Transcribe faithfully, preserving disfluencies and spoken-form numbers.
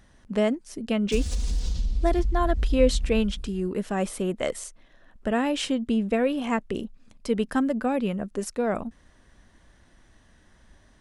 Then, Genji, let it not appear strange to you if I say this, but I should be very happy to become the guardian of this girl.